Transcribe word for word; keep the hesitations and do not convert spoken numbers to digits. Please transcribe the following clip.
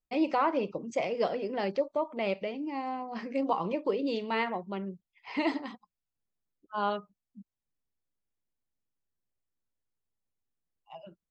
Nếu như có thì cũng sẽ gửi những lời chúc tốt đẹp đến uh, cái bọn nhất quỷ nhì ma một mình. Ờ,